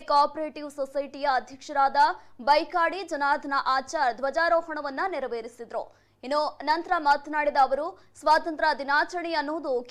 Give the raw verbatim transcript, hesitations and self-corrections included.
Cooperative ಸೊಸೈಟಿಯ ಅಧ್ಯಕ್ಷರಾದ ಬೈಕಾಡಿ ಜನಾರ್ದನ ಆಚಾರ್ ಧ್ವಜಾರೋಹಣವನ್ನ ನೆರವೇರಿಸಿದ್ರು. ಇನ್ನು ನಂತರ ಮಾತನಾಡಿದ ಅವರು, ಸ್ವಾತಂತ್ರ್ಯ ದಿನಾಚರಣೆ ಅನ್ನುವುದು